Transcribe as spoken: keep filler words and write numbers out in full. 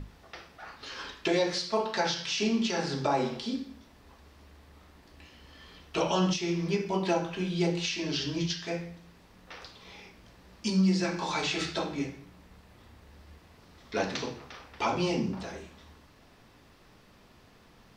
to jak spotkasz księcia z bajki, to on cię nie potraktuje jak księżniczkę i nie zakocha się w tobie. Dlatego pamiętaj,